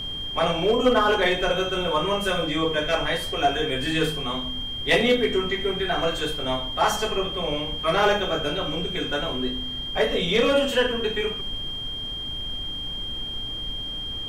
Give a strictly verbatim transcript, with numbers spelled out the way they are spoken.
మనం మూడు నాలుగు ఐదు తరగతులను వన్ వన్ సెవెన్ జీవో ప్రకారం హై స్కూల్ ఆల్రెడీ మెర్జ్ చేసుకున్నాం. ఎన్ఈపీ ట్వంటీ ట్వంటీని అమలు చేస్తున్నాం. రాష్ట్ర ప్రభుత్వం ప్రణాళికబద్ధంగా ముందుకెళ్తానే ఉంది. అయితే ఈ రోజు వచ్చినటువంటి తీర్పు